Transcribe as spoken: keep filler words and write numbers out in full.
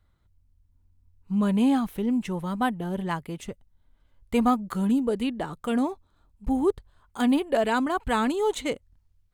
મને આ ફિલ્મ જોવામાં ડર લાગે છે. તેમાં ઘણી બધી ડાકણો, ભૂત અને ડરામણા પ્રાણીઓ છે.